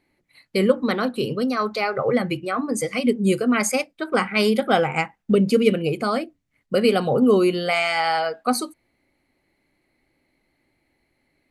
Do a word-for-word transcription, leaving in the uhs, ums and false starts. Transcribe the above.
Thì lúc mà nói chuyện với nhau, trao đổi, làm việc nhóm, mình sẽ thấy được nhiều cái mindset rất là hay, rất là lạ, mình chưa bao giờ mình nghĩ tới. Bởi vì là mỗi người là có xuất